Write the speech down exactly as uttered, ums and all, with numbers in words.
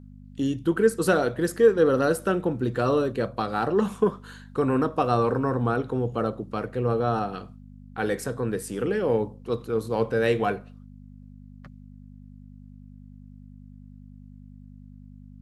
¿Y tú crees, o sea, crees que de verdad es tan complicado de que apagarlo con un apagador normal como para ocupar que lo haga Alexa con decirle o, o te o te da igual?